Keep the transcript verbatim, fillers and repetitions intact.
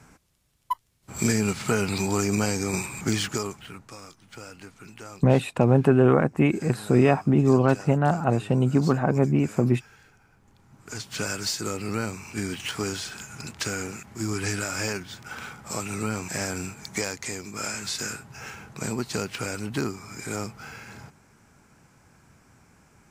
ماشي. طب انت دلوقتي السياح بيجوا لغاية هنا علشان يجيبوا الحاجة دي فبيش